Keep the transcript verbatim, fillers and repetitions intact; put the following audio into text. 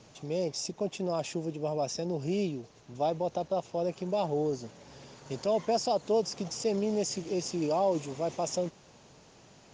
Se continuar a chuva de Barbacena, no rio vai botar para fora aqui em Barroso. Então eu peço a todos que disseminem esse, esse áudio, vai passando